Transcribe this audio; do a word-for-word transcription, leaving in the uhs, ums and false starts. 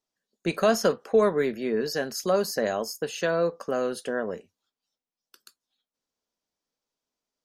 Because of poor reviews and slow sales, the show closed early.